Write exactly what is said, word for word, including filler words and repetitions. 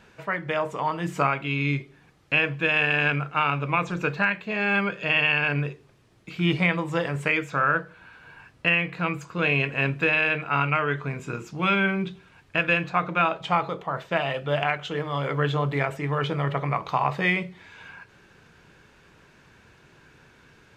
Fright bails on Usagi, and then uh, the monsters attack him, and he handles it and saves her, and comes clean. And then uh, Naru cleans his wound, and then talk about chocolate parfait, but actually in the original D L C version, they were talking about coffee.